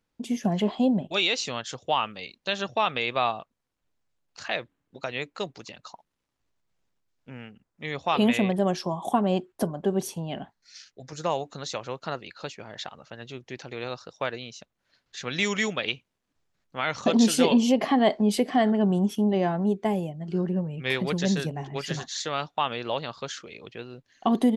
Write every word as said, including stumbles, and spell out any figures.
你就喜欢吃黑莓。我也喜欢吃话梅，但是话梅吧，太我感觉更不健康。嗯，因为话凭什么梅这么说？话梅怎么对不起你了？我不知道，我可能小时候看的伪科学还是啥的，反正就对它留下了很坏的印象。什么溜溜梅，那玩意儿喝你是你吃之后是看的你是看的那个明星的呀，蜜代言的溜溜梅，没有，看出问题我只是来了是吧？我只是吃完话梅老想喝水，我觉得哦，对